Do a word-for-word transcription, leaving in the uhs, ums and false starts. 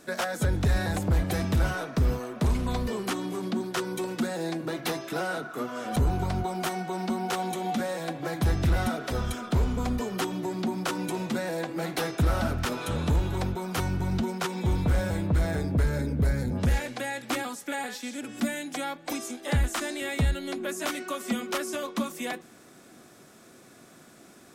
The ass and dance, make that club go. Boom, boom, boom, boom, boom, boom, boom, boom, bang, make that club go. Boom, boom, boom, boom, boom, boom, boom, boom, bang, make that club go. Boom, boom, boom, boom, boom, boom, boom, boom, bang, make that club go. Boom, boom, boom, boom, boom, boom, boom, boom, bang, bang, bang, bang. Bad, bad girl splash, she do the pen drop with some ass. And yeah, yeah, no me pesa mi coffee, un peso coffee.